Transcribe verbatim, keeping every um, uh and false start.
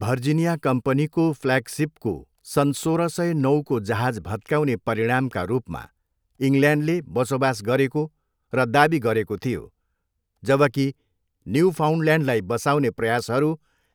Virginia कम्पनीको फ्ल्यागसिपको सन् सोह्र सय नौको जहाज भत्काउने परिणामका रूपमा इङ्ल्यान्डले बसोबास गरेको र दाबी गरेको थियो, जबकि न्युफाउन्डल्यान्डलाई बसाउने प्रयासहरू